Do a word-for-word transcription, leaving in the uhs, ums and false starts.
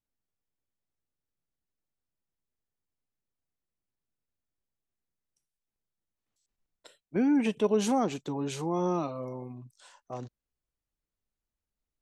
Oui, oui, je te rejoins, je te rejoins. euh,